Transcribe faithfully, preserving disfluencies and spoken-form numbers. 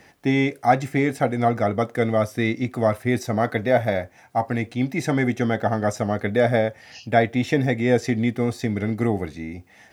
ਤੇ ਅੱਜ ਫੇਰ ਸਾਡੇ ਨਾਲ ਗੱਲਬਾਤ ਕਰਨ ਵਾਸਤੇ ਇੱਕ ਵਾਰ ਫੇਰ ਸਮਾਂ ਕੱਢਿਆ ਹੈ। ਆਪਣੇ ਕੀਮਤੀ ਸਮੇਂ ਵਿੱਚੋਂ ਮੈਂ ਕਹਾਂਗਾ ਸਮਾਂ ਕੱਢਿਆ ਹੈ। ਡਾਇਟੀਸ਼ੀਅਨ ਹੈਗੇ ਆ ਸਿਡਨੀ ਤੋਂ ਸਿਮਰਨ ਗਰੋਵਰ ਜੀ।